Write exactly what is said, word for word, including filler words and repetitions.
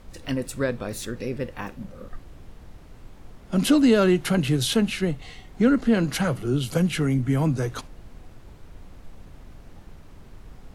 and it's read by Sir David Attenborough. Until the early twentieth century, European travellers venturing beyond their